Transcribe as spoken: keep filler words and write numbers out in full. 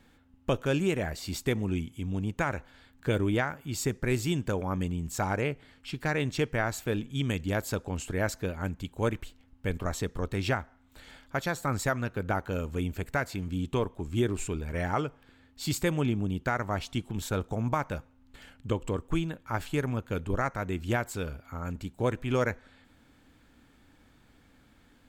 Păcălirea sistemului imunitar, căruia îi se prezintă o amenințare și care începe astfel imediat să construiască anticorpi pentru a se proteja. Aceasta înseamnă că dacă vă infectați în viitor cu virusul real, sistemul imunitar va ști cum să-l combată. doctor Quinn afirmă că durata de viață a anticorpilor